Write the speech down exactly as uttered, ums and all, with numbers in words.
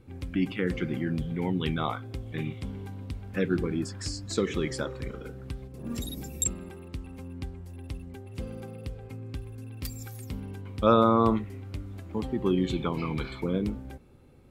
be a character that you're normally not, and everybody's ex socially accepting of it. Um, most people usually don't know I'm a twin.